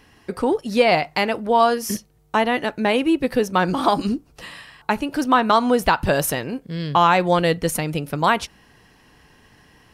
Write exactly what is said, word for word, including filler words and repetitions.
Cool. Yeah. And it was, I don't know, maybe because my mum, I think because my mum was that person, mm. I wanted the same thing for my child.